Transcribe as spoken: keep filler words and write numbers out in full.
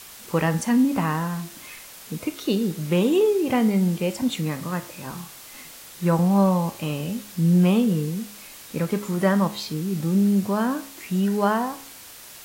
보람찹니다. 특히 매일이라는 게 참 중요한 것 같아요. 영어에 매일 이렇게 부담 없이 눈과 귀와